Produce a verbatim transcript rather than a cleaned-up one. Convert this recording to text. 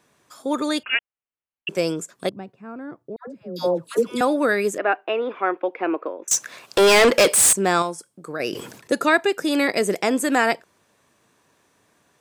totally things like my counter or table with no worries about any harmful chemicals. And it smells great. The carpet cleaner is an enzymatic